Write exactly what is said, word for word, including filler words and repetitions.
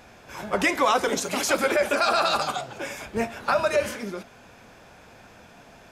まあ玄関は後にしときましょうとりあえずね、あんまりやりすぎると